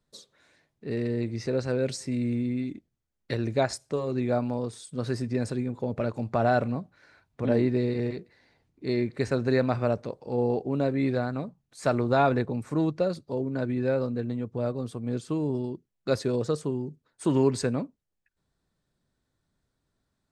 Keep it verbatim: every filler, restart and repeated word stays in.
Eh, quisiera saber si el gasto, digamos, no sé si tienes alguien como para comparar, ¿no? Por ahí Mm, de eh, qué saldría más barato, o una vida, ¿no? Saludable con frutas, o una vida donde el niño pueda consumir su gaseosa, su, su dulce, ¿no?